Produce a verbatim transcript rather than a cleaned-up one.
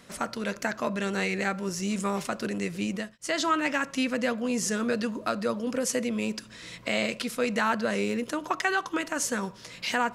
A fatura que está cobrando a ele é abusiva, uma fatura indevida, seja uma negativa de algum exame ou de, de algum procedimento é, que foi dado a ele. Então, qualquer documentação relativa